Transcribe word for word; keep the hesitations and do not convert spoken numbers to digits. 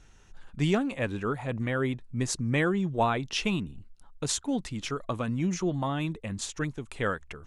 The young editor had married Miss Mary Y. Cheney, a schoolteacher of unusual mind and strength of character.